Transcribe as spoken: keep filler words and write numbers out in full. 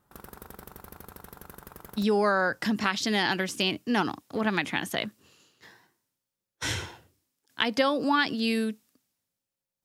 your compassion and understanding. No, no. What am I trying to say? I don't want you